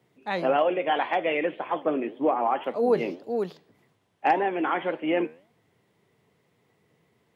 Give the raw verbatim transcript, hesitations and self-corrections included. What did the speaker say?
ايوه. طب اقول لك على حاجه هي لسه حاصله من اسبوع او عشرة ايام. قول قول. انا من عشرة ايام